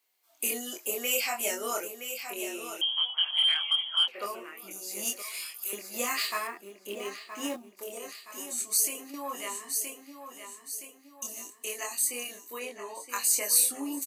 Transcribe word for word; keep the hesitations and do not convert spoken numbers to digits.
Él, él es aviador, él es aviador. Y él viaja en el tiempo con su señora y él hace el vuelo hacia su